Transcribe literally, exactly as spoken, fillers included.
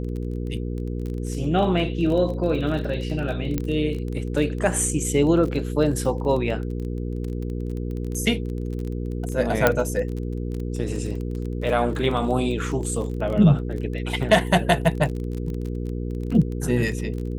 Si no me equivoco y no me traiciona la mente, estoy casi seguro que fue en Sokovia. Sí, acertaste. Sí, sí, sí. Era un clima muy ruso, la verdad, el que tenía. Sí, sí, sí.